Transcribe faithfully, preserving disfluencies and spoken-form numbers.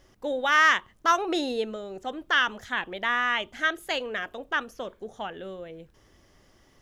กูว่าต้องมีมึงส้มตำขาดไม่ได้ห้ามเซ็งนะต้องตำสดกูขอเลย